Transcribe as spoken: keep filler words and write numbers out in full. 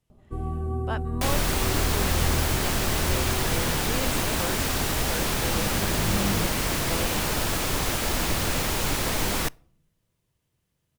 But most